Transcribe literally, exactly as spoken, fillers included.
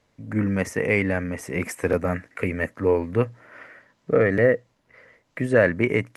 gülmesi, eğlenmesi ekstradan kıymetli oldu. Böyle güzel bir etkinlik